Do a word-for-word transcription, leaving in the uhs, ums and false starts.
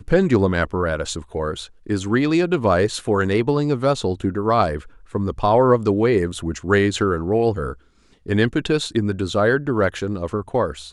The pendulum apparatus, of course, is really a device for enabling a vessel to derive from the power of the waves which raise her and roll her an impetus in the desired direction of her course.